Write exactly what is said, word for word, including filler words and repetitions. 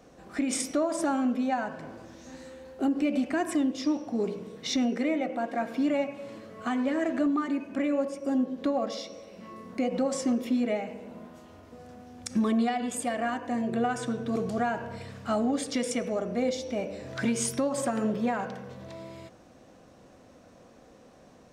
Hristos a înviat! Împiedicați în ciucuri și în grele patrafire, aleargă mari preoți întorși pe dos în fire. Mânia li se arată în glasul turburat, auzi ce se vorbește, Hristos a înviat!